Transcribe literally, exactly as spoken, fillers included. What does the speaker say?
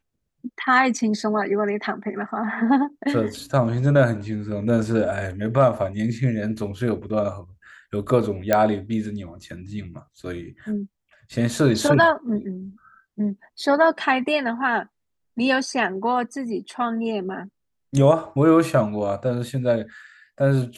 太轻松了，如果你躺平的话。这躺平真的很轻松，但是哎，没办法，年轻人总是有不断的有各种压力逼着你往前进嘛，所以嗯，先试一试。说到嗯嗯嗯，说到开店的话，你有想过自己创业吗？有啊，我有想过啊，但是现在，但是